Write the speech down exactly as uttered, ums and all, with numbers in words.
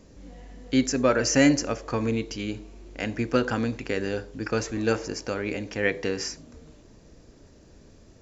it's about A sense of community and people coming together because we love the story and characters